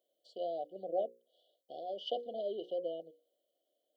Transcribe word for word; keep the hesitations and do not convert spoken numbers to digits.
بس عقلهم الرعب. مش شايف منها أي إفادة يعني.